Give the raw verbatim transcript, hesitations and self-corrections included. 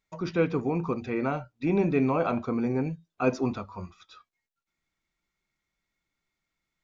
Aufgestellte Wohncontainer dienen den Neuankömmlingen als Unterkunft.